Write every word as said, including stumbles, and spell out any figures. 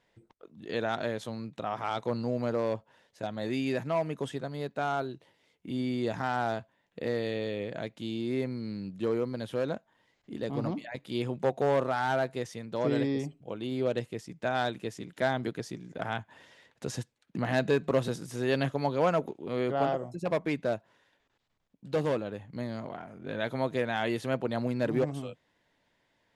Era, eh, son, trabajaba con números, o sea, medidas, no, mi cosita mide tal, y ajá, eh, aquí mm, yo vivo en Venezuela, y la economía Ujú. aquí es un poco rara, que si en dólares, que si Sí, en bolívares, que si tal, que si el cambio, que si, el- ajá. Entonces, imagínate el proceso, entonces ya no es como que, bueno, cu- eh, ¿cuánto cuesta claro. esa papita? Dos dólares. Me- Era como que nada, y eso me ponía muy nervioso.